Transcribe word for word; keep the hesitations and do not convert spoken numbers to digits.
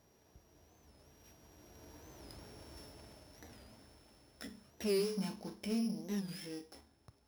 песня купи бюджет.